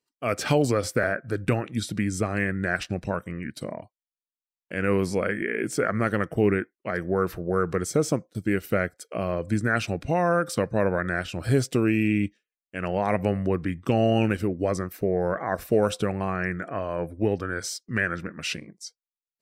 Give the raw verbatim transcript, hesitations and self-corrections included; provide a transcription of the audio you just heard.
uh, tells us that the Daunt used to be Zion National Park in Utah. And it was like, it's, I'm not going to quote it like word for word, but it says something to the effect of these national parks are part of our national history, and a lot of them would be gone if it wasn't for our Forester line of wilderness management machines.